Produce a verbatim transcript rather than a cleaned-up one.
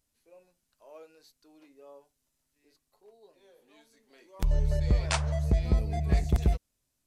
Feel me? All in the studio. It's cool. Yeah, music makes.